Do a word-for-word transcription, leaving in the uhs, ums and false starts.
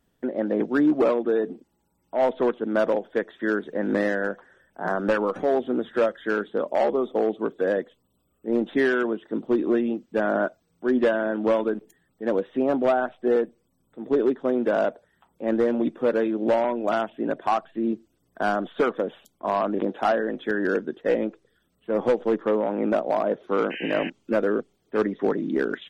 and they re-welded all sorts of metal fixtures in there. Um, there were holes in the structure, so all those holes were fixed. The interior was completely uh, redone, welded, and it was sandblasted, completely cleaned up, and then we put a long-lasting epoxy um, surface on the entire interior of the tank, so hopefully prolonging that life for, you know, another thirty, forty years.